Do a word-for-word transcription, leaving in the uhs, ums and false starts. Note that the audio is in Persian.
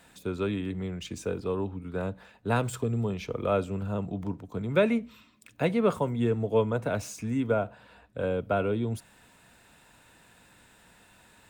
فضای یک میلیون و ششصد هزار رو حدوداً لمس کنیم و انشالله از اون هم عبور بکنیم. ولی اگه بخوام یه مقاومت اصلی و برای اون